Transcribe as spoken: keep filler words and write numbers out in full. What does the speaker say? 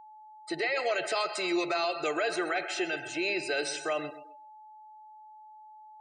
Today I want to talk to you about the resurrection of Jesus from